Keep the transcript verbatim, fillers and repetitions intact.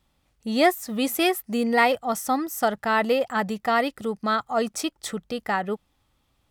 यस विशेष दिनलाई असम सरकारले आधिकारिक रूपमा ऐच्छिक छुट्टीका रूपमा